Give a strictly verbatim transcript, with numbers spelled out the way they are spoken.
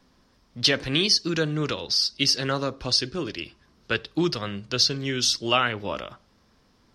Japanese udon noodles is another possibility, but udon doesn't use lye water.